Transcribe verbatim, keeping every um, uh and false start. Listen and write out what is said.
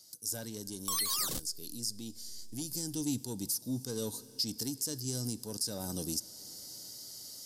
zariadenie do študentskej izby, víkendový pobyt v kúpeľoch či tridsaťdielny porcelánový